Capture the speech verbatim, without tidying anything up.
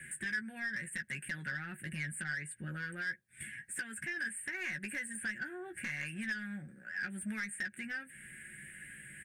Scudamore, except they killed her off. Again, sorry, spoiler alert. So it's kind of sad because it's like, oh, okay, you know, I was more accepting of